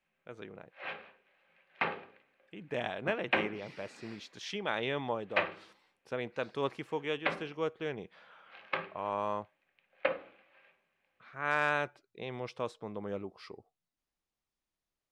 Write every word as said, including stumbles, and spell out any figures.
Ez a United. Hidd el, ne legyél ilyen pessimista. Simán jön majd a... Szerintem tudod, ki fogja a győztes gólt lőni? A... Hát, én most azt mondom, hogy a Luke Shaw.